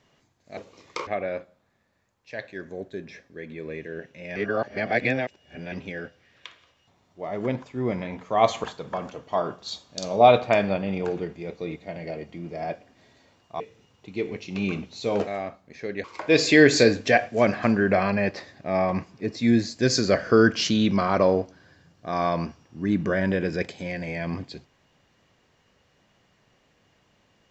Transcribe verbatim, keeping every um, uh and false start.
how to check your voltage regulator, and again, and then here, well, I went through and then cross-referenced a bunch of parts, and a lot of times on any older vehicle you kind of got to do that uh, to get what you need. So uh, I showed you this here says Jet one hundred on it. Um, it's used. This is a Hurchi model, um, rebranded as a Can-Am. It's a